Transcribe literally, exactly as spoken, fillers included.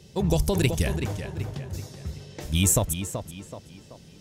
og godt å drikke. Vi satt.